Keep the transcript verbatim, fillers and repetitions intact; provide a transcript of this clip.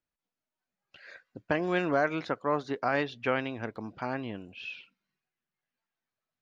The penguin waddles across the ice joining her companions.